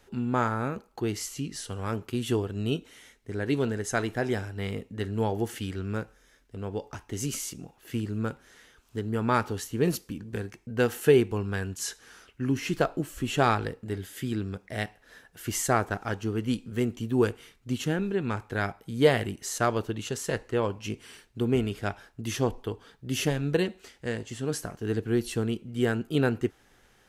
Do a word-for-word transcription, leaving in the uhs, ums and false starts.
ma questi sono anche i giorni dell'arrivo nelle sale italiane del nuovo film, del nuovo attesissimo film del mio amato Steven Spielberg, The Fabelmans. L'uscita ufficiale del film è fissata a giovedì ventidue dicembre, ma tra ieri, sabato diciassette, e oggi, domenica diciotto dicembre, eh, ci sono state delle proiezioni di an- in anteprima.